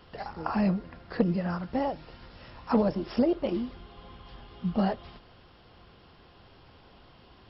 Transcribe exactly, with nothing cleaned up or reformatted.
I couldn't get out of bed. I wasn't sleeping, but